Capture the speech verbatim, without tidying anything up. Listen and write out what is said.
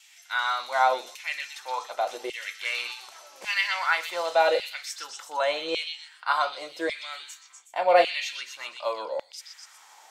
um, where I'll kind of talk about the video again, kind of how I feel about it if I'm still playing it um, in three months, and what I initially think overall.